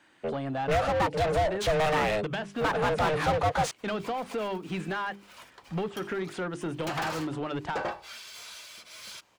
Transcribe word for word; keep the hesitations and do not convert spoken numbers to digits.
playing that the best of it. You know, it's also, he's not, most recruiting services don't have him as one of the top